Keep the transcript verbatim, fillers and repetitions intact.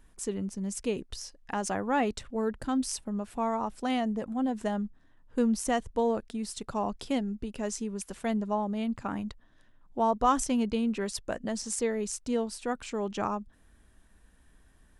accidents and escapes. As I write, word comes from a far-off land that one of them, whom Seth Bullock used to call Kim because he was the friend of all mankind, while bossing a dangerous but necessary steel structural job,